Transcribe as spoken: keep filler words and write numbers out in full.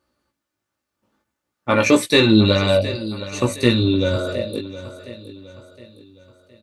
أنا شُفت ال شُفت ال